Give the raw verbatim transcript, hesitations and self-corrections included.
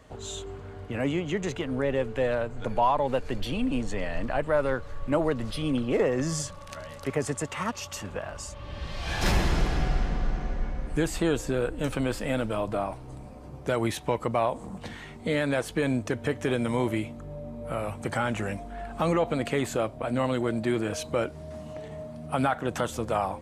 You know, you, you're just getting rid of the, the bottle that the genie's in. I'd rather know where the genie is because it's attached to this. This here's the infamous Annabelle doll that we spoke about, and that's been depicted in the movie, uh, The Conjuring. I'm gonna open the case up. I normally wouldn't do this, but I'm not gonna touch the doll.